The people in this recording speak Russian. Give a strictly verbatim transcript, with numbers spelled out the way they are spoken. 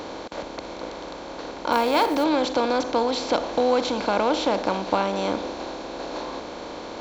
а я думаю что у нас получится очень хорошая компания